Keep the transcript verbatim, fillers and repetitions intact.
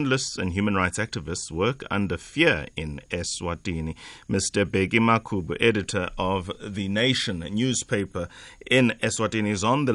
Journalists and human rights activists work under fear in Eswatini. Mister Bheki Makhubu, editor of The Nation newspaper in Eswatini, is on the